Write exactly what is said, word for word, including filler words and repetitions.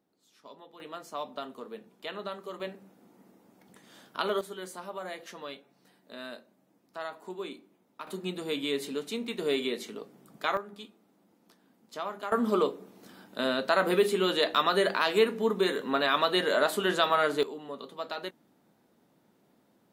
সমপরিমাণ সওয়াব দান করবেন। কেন দান করবেন? আল্লাহ রাসূলের সাহাবারা এক সময় তারা খুবই আতঙ্কিত হয়ে গিয়েছিল, চিন্তিত হয়ে গিয়েছিল। কারণ কি? যাওয়ার কারণ হলো তারা ভেবেছিল যে আমাদের আগের পূর্বের মানে আমাদের রাসূলের জামানার যে উম্মত অথবা তাদের